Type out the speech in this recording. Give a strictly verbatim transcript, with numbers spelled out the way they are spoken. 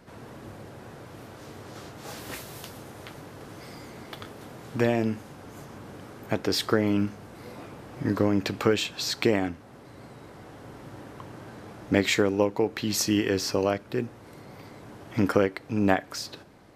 Then at the screen you're going to push scan. Make sure local P C is selected and click next.